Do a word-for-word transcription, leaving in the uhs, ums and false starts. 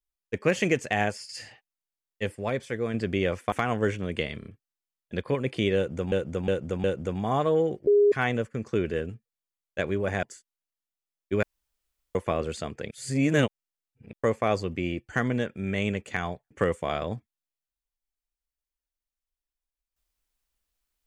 the question gets asked if wipes are going to be a final version of the game. And to quote Nikita, the the the the, the model kind of concluded that we would have we would have profiles or something. So you know, profiles would be permanent main account profile.